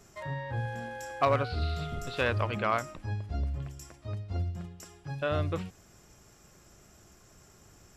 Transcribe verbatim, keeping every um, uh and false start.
Aber das ist ja jetzt auch egal. Ähm,